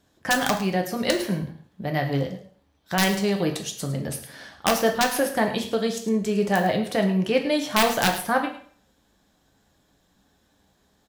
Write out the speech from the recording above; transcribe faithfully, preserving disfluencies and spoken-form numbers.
kann auch jeder zum Impfen, wenn er will. Rein theoretisch zumindest. Aus der Praxis kann ich berichten, digitaler Impftermin geht nicht, Hausarzt habe ich